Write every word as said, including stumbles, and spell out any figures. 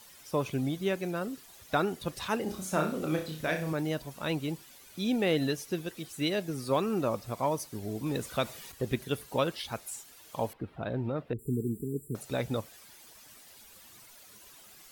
Social Media genannt. Dann total interessant, und da möchte ich gleich nochmal näher drauf eingehen, E-Mail-Liste wirklich sehr gesondert herausgehoben. Mir ist gerade der Begriff Goldschatz aufgefallen. Ne? Vielleicht können wir den Begriff jetzt gleich noch